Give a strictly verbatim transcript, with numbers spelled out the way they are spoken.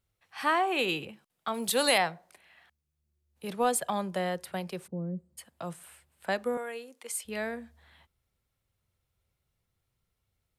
Hi, I'm Julia. It was on the twenty-fourth of February this year.